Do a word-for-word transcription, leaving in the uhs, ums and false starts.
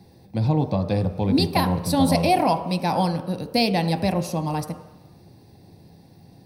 Me halutaan tehdä politiikkaa nuorten Se on tavalla. Se ero, mikä on teidän ja perussuomalaisten